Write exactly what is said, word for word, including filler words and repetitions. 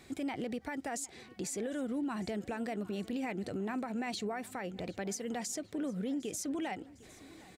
internet lebih pantas di seluruh rumah dan pelanggan mempunyai pilihan untuk menambah mesh Wi-Fi daripada serendah sepuluh ringgit sebulan.